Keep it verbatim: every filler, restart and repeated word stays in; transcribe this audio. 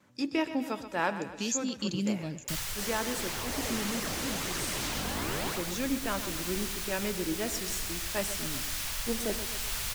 Hyper confortable, Песни Ирины Вальтер. Regardez cette petite menu douce. Cette jolie teinte brune qui permet de les associer facilement. Pour cette